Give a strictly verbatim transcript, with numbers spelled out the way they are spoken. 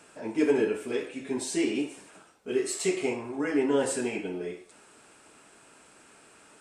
and given it a flick, you can see that it's ticking really nice and evenly.